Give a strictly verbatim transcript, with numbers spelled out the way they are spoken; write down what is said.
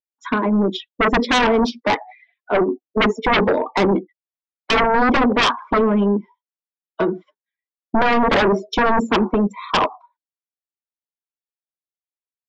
time, which was a challenge, but um, was doable. And I needed that feeling of knowing that I was doing something to help.